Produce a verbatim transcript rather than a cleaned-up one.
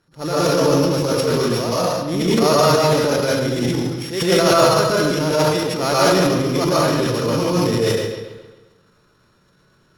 ಫಲವನ್ನು ಪಡೆದುಕೊಳ್ಳುವ ನೀರು ಆಧಾರಿತ ನೀರು ಶೇಕಡ ಹತ್ತಕ್ಕಿಂತ ಹೆಚ್ಚು ಕಾರ್ಯನಿರ್ವಹಿಸುವ ಸಾಮರ್ಥ್ಯವನ್ನು ಹೊಂದಿದೆ.